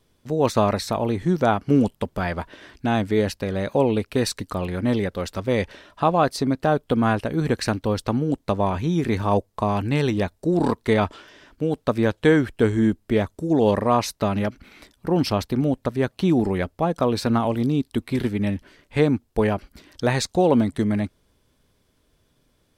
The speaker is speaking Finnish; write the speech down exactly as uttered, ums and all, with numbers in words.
Vuosaaressa oli hyvä muuttopäivä, näin viesteilee Olli Keskikallio neljätoista V. Havaitsimme Täyttömäeltä yhdeksäntoista muuttavaa hiirihaukkaa, neljä kurkea, muuttavia töyhtöhyyppiä kulorastaan ja runsaasti muuttavia kiuruja. Paikallisena oli niittykirvinen hemppoja, lähes kolmekymmentä